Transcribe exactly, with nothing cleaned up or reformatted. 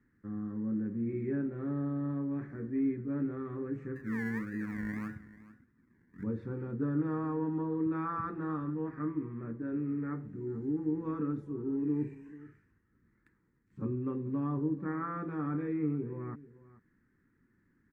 ونبينا وحبيبنا وشفيعنا وسندنا ومولانا محمدا عبده ورسوله صلى الله تعالى عليه وعلى